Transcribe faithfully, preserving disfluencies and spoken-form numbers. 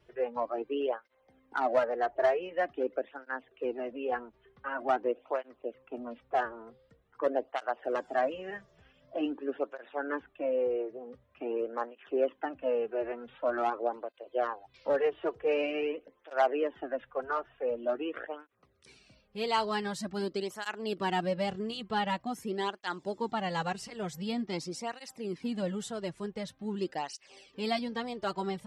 ben o bebían agua de la traída, que hai personas que bebían agua de fuentes que non están conectadas a la traída, e incluso personas que, que manifiestan que beben solo agua embotellada. Por eso que todavía se desconoce el origen. El agua no se puede utilizar ni para beber ni para cocinar, tampoco para lavarse los dientes, y se ha restringido el uso de fuentes públicas. El ayuntamiento ha